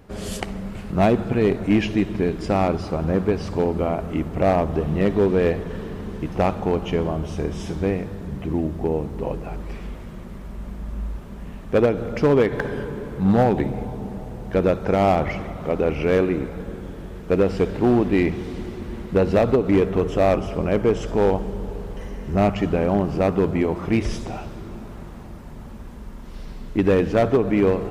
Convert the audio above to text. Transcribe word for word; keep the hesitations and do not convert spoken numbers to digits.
Najpre ištite carstva nebeskoga i pravde njegove i tako će vam se sve drugo dodati. Kada čovjek moli, kada traži, kada želi, kada se trudi da zadobije to carstvo nebesko, znači da je on zadobio Hrista i da je zadobio